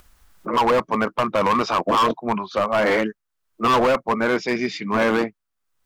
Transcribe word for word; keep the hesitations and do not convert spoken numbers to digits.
no me voy a poner pantalones aguados como los usaba él, no me voy a poner el seis diecinueve,